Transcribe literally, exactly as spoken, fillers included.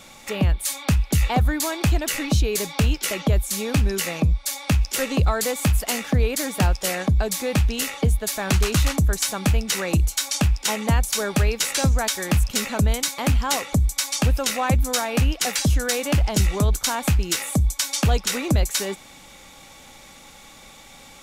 dance. Everyone can appreciate a beat that gets you moving. For the artists and creators out there, a good beat is the foundation for something great. And that's where Raveska Records can come in and help. With a wide variety of curated and world-class beats, like remixes,